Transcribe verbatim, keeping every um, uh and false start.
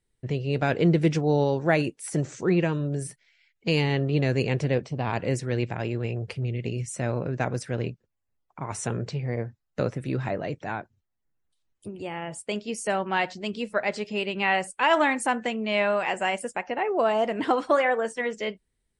thinking about individual rights and freedoms. And, you know, the antidote to that is really valuing community. So that was really awesome to hear both of you highlight that. Yes. Thank you so much. Thank you for educating us. I learned something new, as I suspected I would, and hopefully our listeners did